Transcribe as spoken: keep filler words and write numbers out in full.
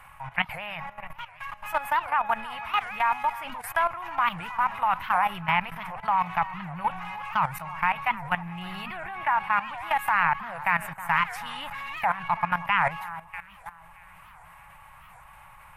ประเทศส่วนสำหรับวันนี้แพทย์ย้ำวัคซีนบูสเตอร์รุ่นใหม่ด้วยความปลอดภัยแม้ไม่เคยทดลองกับมนุษย์ก่อนส่งท้ายกันวันนี้ด้วยเรื่องราวทางวิทยาศาสตร์เพื่อการศึกษาชี้การออกกำลังกาย